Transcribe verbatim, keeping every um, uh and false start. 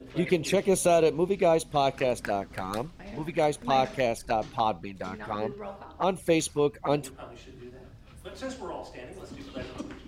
You can check us out at movie guys podcast dot com, movie guys podcast dot podbean dot com, on Facebook, on Twitter. Since we're all standing, let's do